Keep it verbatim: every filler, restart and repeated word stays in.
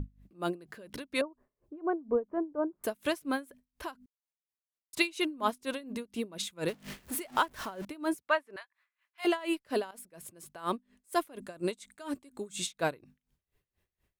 منٛگنہٕ خٲطرٕ پیوٚو یمن بٲژن دۄن سفرس منٛز تھکھ۔ سٹیشن ماسترن دیُت یہِ مشورٕ زِ اتھ حالتہِ منٛز پزِ نہٕ ہلایہ خلاس گژھنس تام سفر کرنٕچ کانٛہہ تہِ کوٗشش کرٕنۍ۔